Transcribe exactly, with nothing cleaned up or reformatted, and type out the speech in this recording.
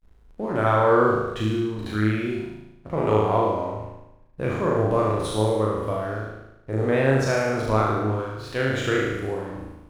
For an hour, two, three, I don't know how long. That horrible bundle swung over the fire, and the man sat in his block of wood, staring straight before him.